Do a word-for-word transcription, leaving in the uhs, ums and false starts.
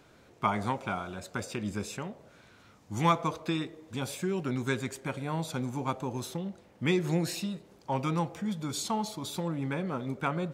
par exemple la, la spatialisation, vont apporter bien sûr de nouvelles expériences, un nouveau rapport au son, mais vont aussi, en donnant plus de sens au son lui-même, nous permettre